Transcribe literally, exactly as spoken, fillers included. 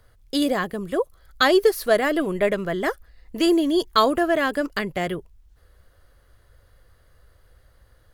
ఈ రాగంలో ఐదు స్వరాలు ఉండడం వల్ల దీనిని ఔడవ రాగం అంటారు.